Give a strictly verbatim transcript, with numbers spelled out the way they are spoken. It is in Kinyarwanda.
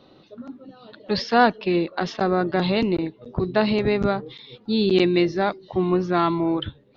Rusake asaba Gahene kudahebeba yiyemeza kumuzamura